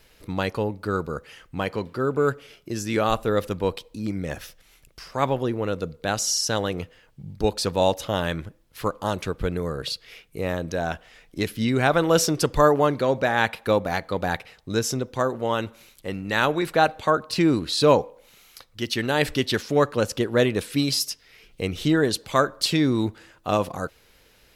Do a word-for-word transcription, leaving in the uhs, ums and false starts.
Michael Gerber. Michael Gerber is the author of the book E-Myth, probably one of the best-selling books of all time for entrepreneurs. And uh, if you haven't listened to part one, go back, go back, go back. Listen to part one. And now we've got part two. So get your knife, get your fork. Let's get ready to feast. And here is part two of our